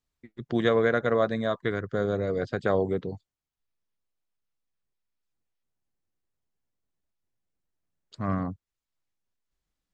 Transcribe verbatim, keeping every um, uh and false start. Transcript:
पूजा वगैरह करवा देंगे आपके घर पे अगर वैसा चाहोगे तो। हाँ